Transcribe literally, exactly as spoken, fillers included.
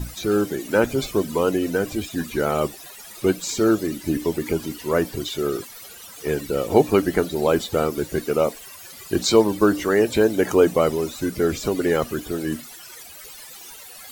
serving, not just for money, not just your job, but serving people because it's right to serve. And uh, hopefully it becomes a lifestyle and they pick it up. At Silver Birch Ranch and Nicolay Bible Institute, there are so many opportunities